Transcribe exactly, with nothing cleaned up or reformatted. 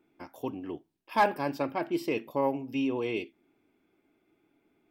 คนลุกผ่านการสัมภาษณ์พิเศษของ วี โอ เอ